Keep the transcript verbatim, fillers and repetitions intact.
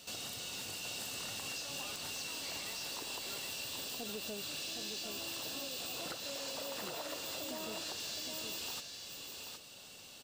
Hadi bakalım. Hadi bakalım.